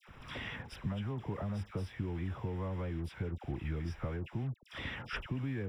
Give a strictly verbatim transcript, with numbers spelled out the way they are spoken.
S manželkou Anastásiou vychovávajú dcerku Jelisavetu, študuje